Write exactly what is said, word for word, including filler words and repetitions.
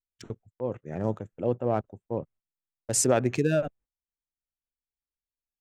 الكفار، يعني هو كان في الاول تبع الكفار، بس بعد كده